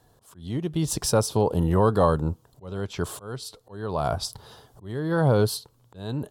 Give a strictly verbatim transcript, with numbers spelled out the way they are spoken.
For you to be successful in your garden, whether it's your first or your last. We are your hosts, Ben